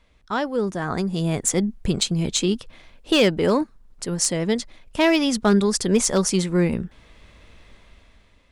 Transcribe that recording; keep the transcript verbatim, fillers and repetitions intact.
"I will, darling," he answered, pinching her cheek. "Here, Bill," to a servant, "carry these bundles to Miss Elsie's room."